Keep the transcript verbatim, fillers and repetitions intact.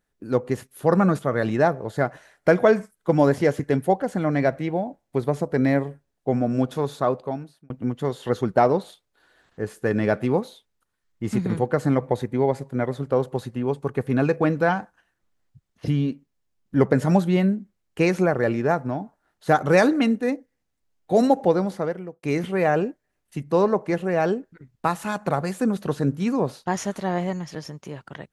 lo que forma nuestra realidad. O sea, tal cual, como decía, si te enfocas en lo negativo, pues vas a tener como muchos outcomes, mu- muchos resultados, este, negativos. Y si te Ujú. enfocas en lo positivo, vas a tener resultados positivos, porque a final de cuentas, si lo pensamos bien, ¿qué es la realidad, no? O sea, realmente, ¿cómo podemos saber lo que es real si todo lo que es real pasa a través de nuestros sentidos? Pasa a través de nuestros sentidos, correcto.